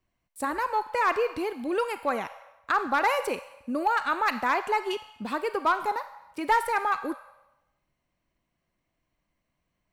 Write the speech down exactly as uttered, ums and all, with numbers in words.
ᱥᱟᱱᱟᱢ ᱚᱠᱛᱮ ᱟᱹᱰᱤ ᱰᱷᱮᱨ ᱵᱩᱞᱩᱝ ᱮ ᱠᱚᱭᱟ ᱾ ᱟᱢ ᱵᱟᱲᱟᱭᱟ ᱡᱮ ᱱᱚᱣᱟ ᱟᱢᱟᱜ ᱰᱟᱭᱮᱴ ᱞᱟᱹᱜᱤᱫ ᱵᱷᱟᱜᱮ ᱫᱚ ᱵᱟᱝ ᱠᱟᱱᱟ ᱪᱮᱫᱟᱜ ᱥᱮ ᱟᱢᱟᱜ